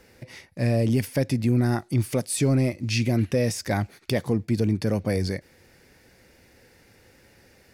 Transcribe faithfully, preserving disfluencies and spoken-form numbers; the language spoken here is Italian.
eh, gli effetti di una inflazione gigantesca che ha colpito l'intero paese.